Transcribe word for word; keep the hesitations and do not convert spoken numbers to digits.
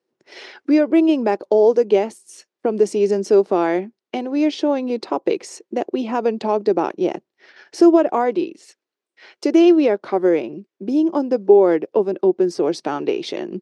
We are bringing back all the guests from the season so far, and we are showing you topics that we haven't talked about yet. So what are these? Today we are covering being on the board of an open source foundation.